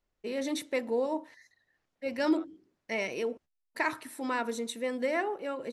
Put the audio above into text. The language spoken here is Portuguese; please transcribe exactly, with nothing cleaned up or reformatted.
E a gente pegou, pegamos, é, eu- o carro que fumava a gente vendeu, eu,